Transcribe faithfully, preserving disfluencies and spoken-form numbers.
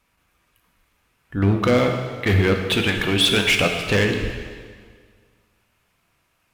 Luga gehört zu den größeren Stadtteilen